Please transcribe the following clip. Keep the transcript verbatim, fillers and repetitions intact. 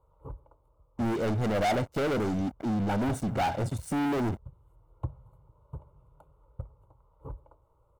Y en general es chévere, y, y la música, eso sí me gusta.